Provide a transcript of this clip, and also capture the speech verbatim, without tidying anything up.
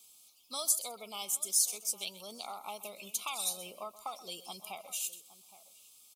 Most urbanized districts of England are either entirely or partly unparished.